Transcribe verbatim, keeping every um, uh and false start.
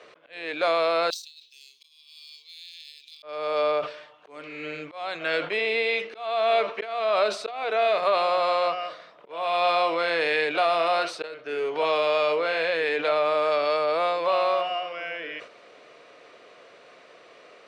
कुनबा नबी का प्यासा रहा वावेला सद वावेला।